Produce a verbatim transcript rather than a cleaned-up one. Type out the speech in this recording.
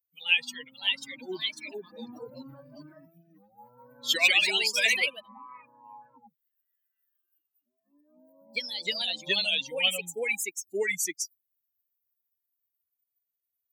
last year, the last year, the last year. Charlie Jones, stay with him. Gymnase, you won him forty-six. forty-six.